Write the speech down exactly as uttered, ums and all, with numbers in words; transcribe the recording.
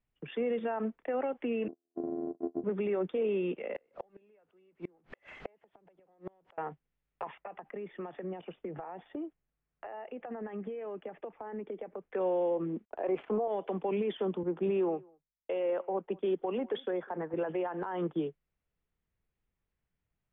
του ΣΥΡΙΖΑ. Θεωρώ ότι το βιβλίο και η ομιλία του ίδιου έθεσαν τα γεγονότα αυτά τα κρίσιμα σε μια σωστή βάση. Ε, ήταν αναγκαίο και αυτό φάνηκε και από το ρυθμό των πωλήσεων του βιβλίου, ε, ότι και οι πολίτες το είχαν δηλαδή ανάγκη